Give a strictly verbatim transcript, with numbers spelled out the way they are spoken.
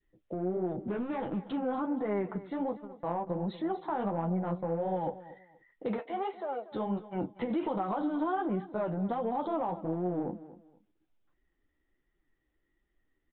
고 몇 명 있기는 한데 그 친구들 나랑 너무 실력 차이가 많이 나서 이게 테니스는 좀 데리고 나가주는 사람이 있어야 는다고 하더라고.